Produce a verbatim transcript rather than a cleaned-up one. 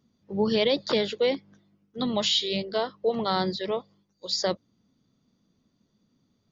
buherekejwe n umushinga w umwanzuro usaba